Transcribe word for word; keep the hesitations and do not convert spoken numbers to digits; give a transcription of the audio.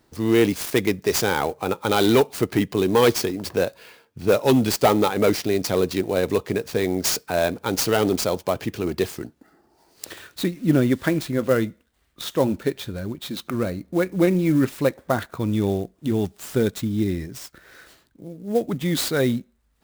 really figured this out, and, and I look for people in my teams that that understand that emotionally intelligent way of looking at things, um, and surround themselves by people who are different. So, you know, you're painting a very strong picture there, which is great. When, when you reflect back on your, your thirty years, what would you say